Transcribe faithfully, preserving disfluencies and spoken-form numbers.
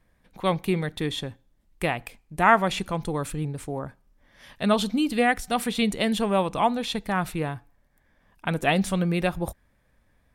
kwam Kim ertussen. Kijk, daar was je kantoorvrienden voor. En als het niet werkt, dan verzint Enzo wel wat anders, zei Kavia. Aan het eind van de middag begon